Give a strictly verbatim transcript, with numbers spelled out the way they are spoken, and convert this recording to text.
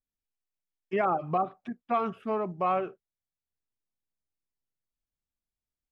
Ya baktıktan sonra ba-